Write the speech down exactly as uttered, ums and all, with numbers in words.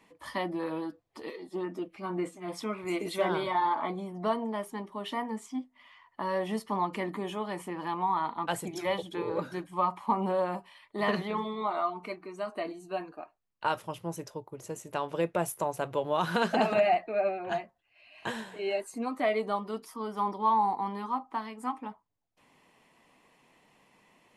près de, de, de plein de destinations. Je vais, je vais aller à, à Lisbonne la semaine prochaine aussi, euh, juste pendant quelques jours. Et c'est vraiment un, un ah, privilège de, de pouvoir prendre euh, l'avion euh, en quelques heures. T'es à Lisbonne, quoi. Ah, franchement, c'est trop cool. Ça, c'est un vrai passe-temps, ça, pour moi. Ah ouais, ouais, ouais, ouais. Et euh, sinon, t'es allé dans d'autres endroits en, en Europe, par exemple?